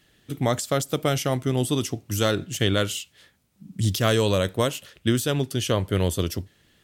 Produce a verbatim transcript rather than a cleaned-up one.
Max Verstappen şampiyon olsa da çok güzel şeyler hikaye olarak var. Lewis Hamilton şampiyon olsa da çok